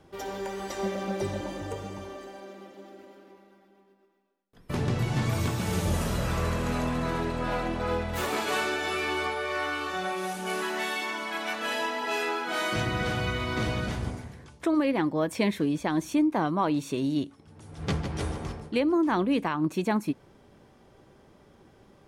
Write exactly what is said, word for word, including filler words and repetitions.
中美两国签署一项新的贸易协议。联盟党绿党即将举